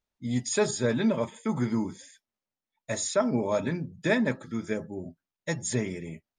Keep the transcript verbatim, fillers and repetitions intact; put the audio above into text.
yettazzalen ɣef tugdut. Ass-a uɣalen ddan akked udabu azzayri.